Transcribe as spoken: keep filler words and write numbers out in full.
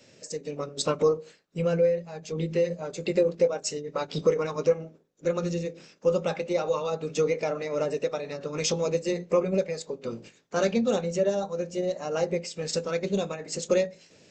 একজন মানুষ, তারপর হিমালয়ের চুটিতে চুটিতে উঠতে পারছে, বা কি করে মানে ওদের ওদের মধ্যে যে কত প্রাকৃতিক আবহাওয়া দুর্যোগের কারণে ওরা যেতে পারে না, তো অনেক সময় ওদের যে প্রবলেম গুলো ফেস করতে হয়, তারা কিন্তু না নিজেরা ওদের যে লাইফ এক্সপিরিয়েন্সটা তারা কিন্তু না মানে বিশেষ করে